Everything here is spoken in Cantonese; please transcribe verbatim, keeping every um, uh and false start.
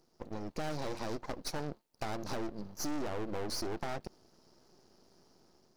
離街係喺葵涌，但係唔知有冇小巴。